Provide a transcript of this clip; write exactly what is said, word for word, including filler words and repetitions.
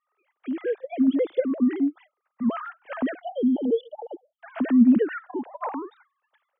Dieses endliche Moment macht seine Familie nicht aus einem Widerspruch aus.